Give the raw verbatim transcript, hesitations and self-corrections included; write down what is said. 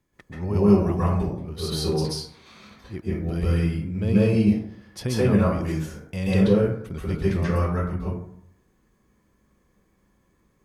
Royal Rumble of sorts. It will be me teaming up with Ando from the Big Drive Rugby Pod